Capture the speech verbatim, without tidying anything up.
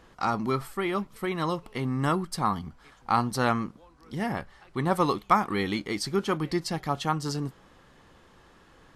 Um, we were three up, three nil up in no time, and um, yeah, we never looked back really. It's a good job we did take our chances in the